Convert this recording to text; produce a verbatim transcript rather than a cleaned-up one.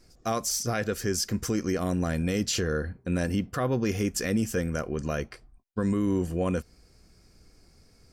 outside of his completely online nature, and that he probably hates anything that would like remove one of